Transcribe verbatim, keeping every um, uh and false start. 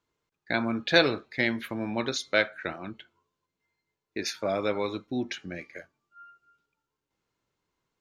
Camontelle came from a modest background; his father was a bootmaker.